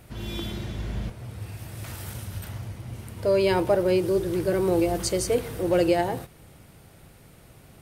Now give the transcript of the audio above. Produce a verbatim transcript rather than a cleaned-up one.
तो यहाँ पर भाई दूध भी गर्म हो गया, अच्छे से उबल गया है।